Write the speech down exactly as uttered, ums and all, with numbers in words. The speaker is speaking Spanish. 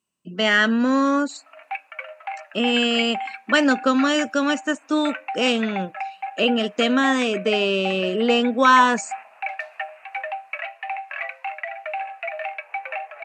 Veamos, eh, bueno, ¿cómo, es- cómo estás tú en, en el tema de, de lenguas?